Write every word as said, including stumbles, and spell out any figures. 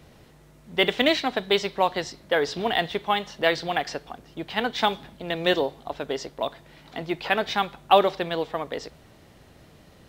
The definition of a basic block is there is one entry point, there is one exit point. You cannot jump in the middle of a basic block, and you cannot jump out of the middle from a basic block.